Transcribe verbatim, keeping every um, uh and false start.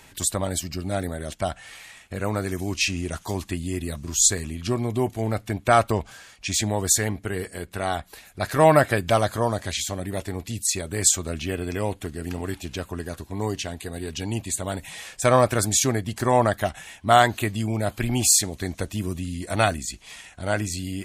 stamane sui giornali, ma in realtà era una delle voci raccolte ieri a Bruxelles. Il giorno dopo un attentato ci si muove sempre eh, tra la cronaca e dalla cronaca ci sono arrivate notizie adesso dal G R delle otto, e Gavino Moretti è già collegato con noi, c'è anche Maria Gianniti. Stamane sarà una trasmissione di cronaca ma anche di un primissimo tentativo di analisi, analisi